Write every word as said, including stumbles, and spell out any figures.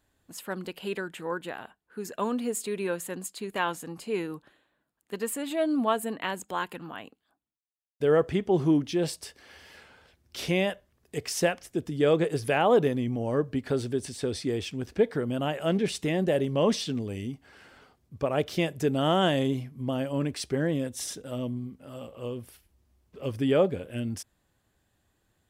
is from Decatur, Georgia, who's owned his studio since two thousand two, the decision wasn't as black and white. There are people who just can't accept that the yoga is valid anymore because of its association with Bikram. And I understand that emotionally, but I can't deny my own experience um, uh, of, of the yoga. And